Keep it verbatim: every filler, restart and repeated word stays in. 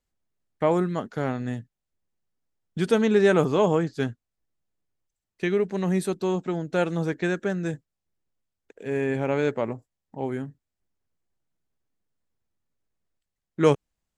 Paul McCartney. Yo también le di a los dos, ¿oíste? ¿Qué grupo nos hizo a todos preguntarnos de qué depende? Eh, Jarabe de Palo, obvio. Los